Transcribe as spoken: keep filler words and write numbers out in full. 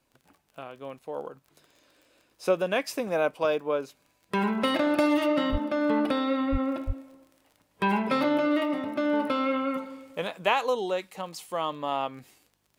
uh, going forward. So the next thing that I played was and that little lick comes from um,